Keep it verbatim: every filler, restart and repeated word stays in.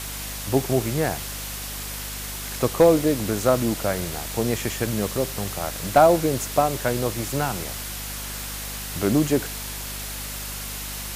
Bóg mówi nie. Ktokolwiek by zabił Kaina, poniesie siedmiokrotną karę. Dał więc Pan Kainowi znamię, by ludzie,